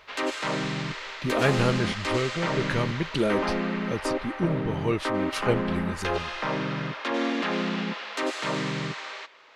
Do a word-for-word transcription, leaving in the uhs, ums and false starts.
Die einheimischen Völker bekamen Mitleid, als sie die unbeholfenen Fremdlinge sahen.